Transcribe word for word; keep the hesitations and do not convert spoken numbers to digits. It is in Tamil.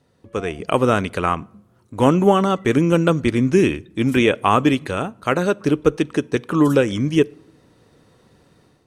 இருப்பதை அவதானிக்கலாம். கொண்ட்வானா பெருங்கண்டம் பிரிந்து இன்றைய ஆபிரிக்கா கடக திருப்பத்திற்கு தெற்கில் உள்ள இந்திய